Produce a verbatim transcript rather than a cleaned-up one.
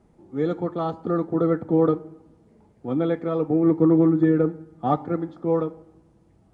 వేల కోట్ల ఆస్తులను కూడబెట్టుకోవడం, వందల ఎకరాల భూములు కొనుగోలు చేయడం, ఆక్రమించుకోవడం,